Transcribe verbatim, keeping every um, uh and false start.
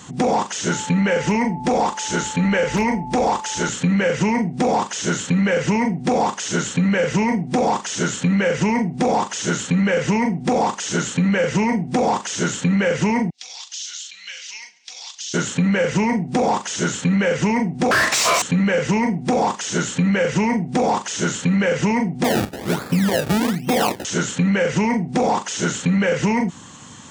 Boxes, metal boxes, metal boxes, metal boxes, metal boxes, metal boxes, metal boxes, metal boxes, metal boxes, metal boxes, metal boxes, metal boxes, metal boxes, metal boxes, metal boxes, metal boxes, metal boxes, metal